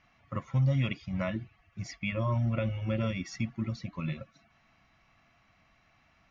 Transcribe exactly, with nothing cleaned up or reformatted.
Profunda y original, inspiró a un gran número de discípulos y colegas.